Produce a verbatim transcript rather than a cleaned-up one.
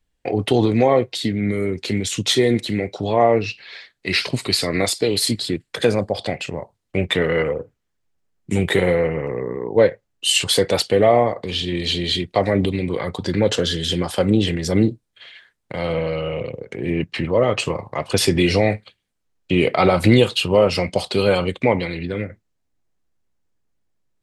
autour de moi qui me, qui me soutiennent, qui m'encouragent. Et je trouve que c'est un aspect aussi qui est très important, tu vois. Donc, euh, donc euh, ouais, sur cet aspect-là, j'ai, j'ai, j'ai pas mal de monde à côté de moi, tu vois. J'ai, j'ai ma famille, j'ai mes amis. Euh, et puis voilà, tu vois. Après, c'est des gens qui, à l'avenir, tu vois, j'emporterai avec moi, bien évidemment.